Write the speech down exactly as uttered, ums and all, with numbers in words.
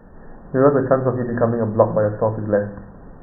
because the chance of you becoming a block by yourself is less.